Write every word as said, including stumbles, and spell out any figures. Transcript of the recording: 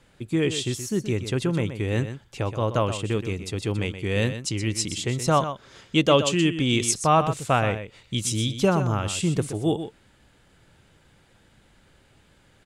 一月十四点九九美元，调高到十六点九九美元，即日起生效，也导致比 Spotify 以及亚马逊的服务